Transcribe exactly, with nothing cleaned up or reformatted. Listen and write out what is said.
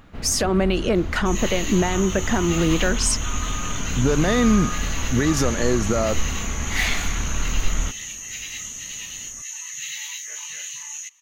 so many incompetent men become leaders? The main reason is that